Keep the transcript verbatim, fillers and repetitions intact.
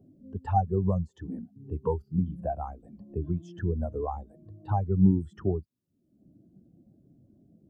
The tiger runs to him. They both leave that island. They reach to another island. Tiger moves towards